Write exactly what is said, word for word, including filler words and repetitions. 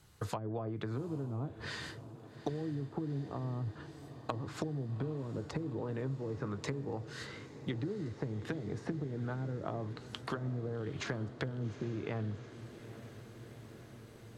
verify why you deserve it or not, or you're putting uh, a formal bill on the table, an invoice on the table, you're doing the same thing. It's simply a matter of granularity, transparency, and